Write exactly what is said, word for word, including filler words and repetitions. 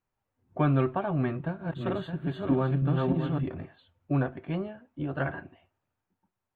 Cuando el par aumenta, solo se efectúan dos inyecciones, una pequeña y otra grande.